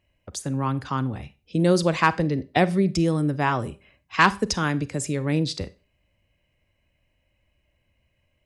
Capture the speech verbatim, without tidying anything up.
than Ron Conway. He knows what happened in every deal in the Valley, half the time because he arranged it.